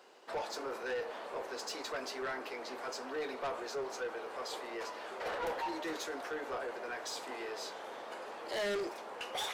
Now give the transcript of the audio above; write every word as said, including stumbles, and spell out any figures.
Bottom of the of this T twenty rankings, you've had some really bad results over the past few years. What can you do to improve that over the next few years? Um,